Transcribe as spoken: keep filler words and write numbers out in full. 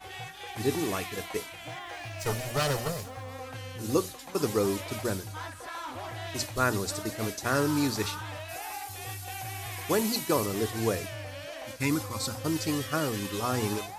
and didn't like it a bit. So he ran away? He looked for the road to Bremen. His plan was to become a town musician. When he'd gone a little way, he came across a hunting hound lying at the